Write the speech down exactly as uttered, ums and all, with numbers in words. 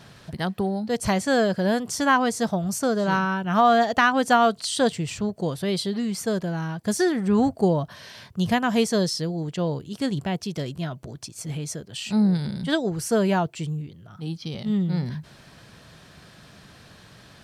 比较多。对，彩色可能吃辣会是红色的啦，然后大家会知道摄取蔬果所以是绿色的啦。可是如果你看到黑色的食物，就一个礼拜记得一定要补几次黑色的食物、嗯、就是五色要均匀啦。理解。嗯嗯。